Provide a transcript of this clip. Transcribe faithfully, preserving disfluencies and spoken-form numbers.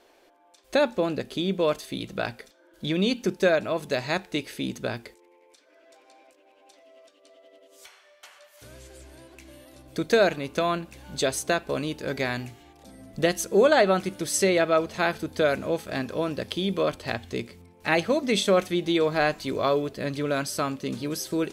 Tap on the keyboard feedback. You need to turn off the haptic feedback. To turn it on, just tap on it again. That's all I wanted to say about how to turn off and on the keyboard haptic. I hope this short video helped you out and you learned something useful